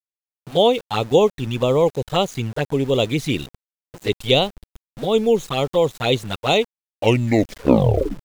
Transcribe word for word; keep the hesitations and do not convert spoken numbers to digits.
মই আগৰ তিনিবাৰৰ কথা চিন্তা কৰিব লাগিছিল যেতিয়া মই মোৰ চাৰ্টৰ ছাইজ নাপাই অন্য